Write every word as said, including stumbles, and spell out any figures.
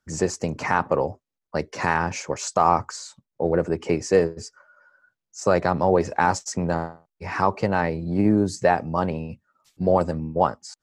existing capital, like cash or stocks or whatever the case is, it's like I'm always asking them, how can I use that money more than once?